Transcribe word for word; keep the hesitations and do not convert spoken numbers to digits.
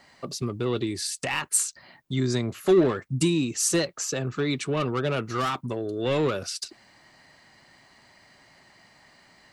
up some ability stats using four d six, and for each one we're going to drop the lowest.